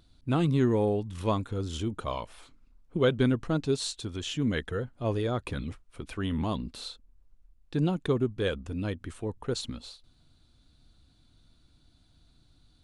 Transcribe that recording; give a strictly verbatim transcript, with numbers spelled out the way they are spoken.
Nine-year-old Vanka Zhukov, who had been apprenticed to the shoemaker Alyakhin for three months, did not go to bed the night before Christmas.